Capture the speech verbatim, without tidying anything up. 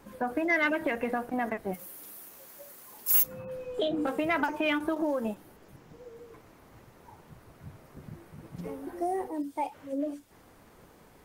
Sofina nak baca? Okey, Sofina baca. Okay. Sofina baca yang suhu ni. Angka empat puluh.